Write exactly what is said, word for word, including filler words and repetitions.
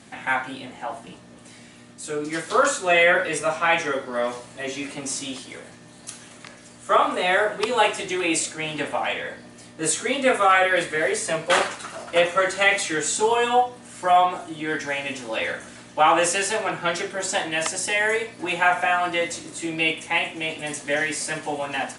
happy and healthy. So your first layer is the hydro growth, as you can see here. From there, we like to do a screen divider. The screen divider is very simple. It protects your soil from your drainage layer. While this isn't one hundred percent necessary, we have found it to make tank maintenance very simple when that's